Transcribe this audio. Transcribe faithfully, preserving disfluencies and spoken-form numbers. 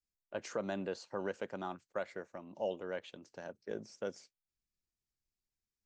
a tremendous, horrific amount of pressure from all directions to have kids. That's